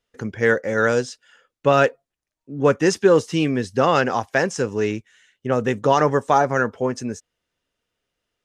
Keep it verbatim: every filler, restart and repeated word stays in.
compare eras, but what this Bills team has done offensively, you know, they've gone over five hundred points in the